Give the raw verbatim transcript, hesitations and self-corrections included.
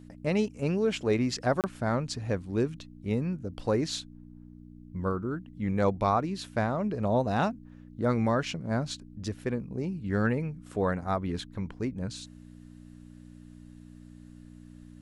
any English ladies ever found to have lived in the place murdered? You know, bodies found and all that? Young Marsham asked, diffidently, yearning for an obvious completeness.